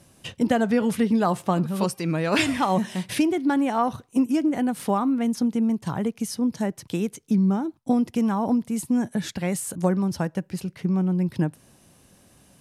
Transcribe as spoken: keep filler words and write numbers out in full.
In deiner beruflichen Laufbahn. Fast immer, ja. Genau. Findet man ja auch in irgendeiner Form, wenn es um die mentale Gesundheit geht, immer. Und genau um diesen Stress wollen wir uns heute ein bisschen kümmern und den Knöpfen